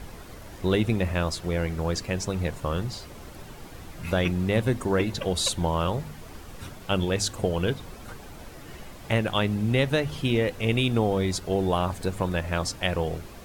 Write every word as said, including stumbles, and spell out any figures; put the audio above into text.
leaving the house wearing noise-cancelling headphones. They never greet or smile unless cornered. And I never hear any noise or laughter from the house at all.